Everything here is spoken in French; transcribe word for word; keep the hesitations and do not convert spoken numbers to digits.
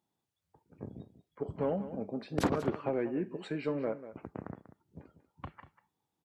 Pourtant, on continuera de travailler pour ces gens-là.